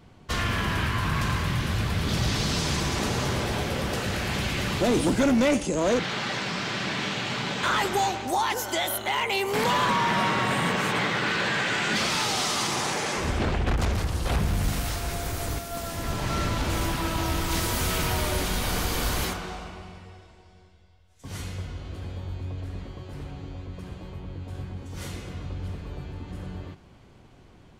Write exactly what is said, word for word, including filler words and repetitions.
Hey, we're gonna make it, alright? I won't watch this anymore!